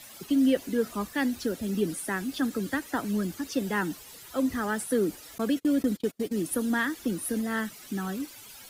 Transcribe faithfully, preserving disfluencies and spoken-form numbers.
kinh nghiệm đưa khó khăn trở thành điểm sáng trong công tác tạo nguồn phát triển Đảng. Ông Thảo A Sử, Phó Bí thư Thường trực Huyện ủy Sông Mã, tỉnh Sơn La nói: